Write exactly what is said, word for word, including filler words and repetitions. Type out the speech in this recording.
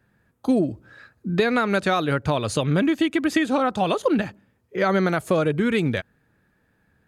Ko. Det namnet har jag aldrig hört talas om, men du fick ju precis höra talas om det. Ja, men jag menar före du ringde.